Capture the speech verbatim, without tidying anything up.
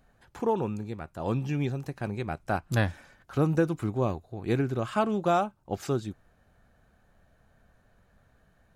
풀어놓는 게 맞다. 엄중히 선택하는 게 맞다. 네. 그런데도 불구하고 예를 들어 하루가 없어지고